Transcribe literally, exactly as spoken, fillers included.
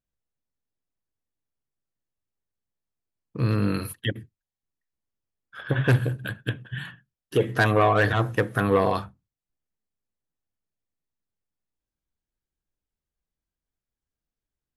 อืมเก็บเก็บตังค์รอเลยครับเก็บตังค์รอ